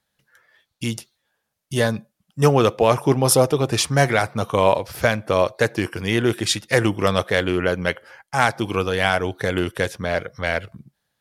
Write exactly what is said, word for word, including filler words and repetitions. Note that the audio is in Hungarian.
így ilyen nyomod a parkour mozdulatokat, és meglátnak a fent a tetőkön élők, és így elugranak előled, meg átugrod a járókelőket, mert, mert